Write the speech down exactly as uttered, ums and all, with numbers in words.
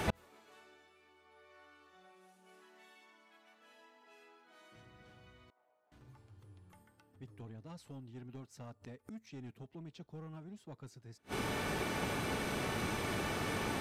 Victoria'da son yirmi dört saatte üç yeni toplum içi koronavirüs vakası tespit